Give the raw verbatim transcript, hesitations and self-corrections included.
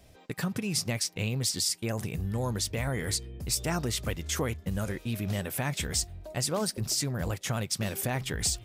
The company's next aim is to scale the enormous barriers established by Detroit and other E V manufacturers, as well as consumer electronics manufacturers.